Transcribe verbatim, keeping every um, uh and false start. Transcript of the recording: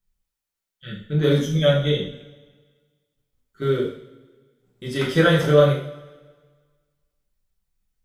예. 근데 여기 중요한 게 그 이제 계란이 들어가니